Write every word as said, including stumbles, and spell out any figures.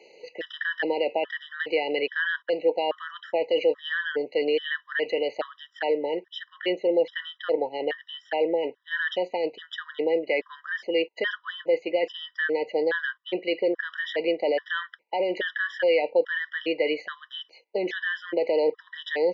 mare parte americană, pentru că a apărut foarte jovial în întâlniri cu regele Salman, prințul moștenitor Mohammed Salman. Și asta în timp ce unii membri ai Congresului cer o investigație internațională, implicând că președintele Trump ar încerca să îi acopere pe liderii saudiți. În ciuda zâmbetelor publice,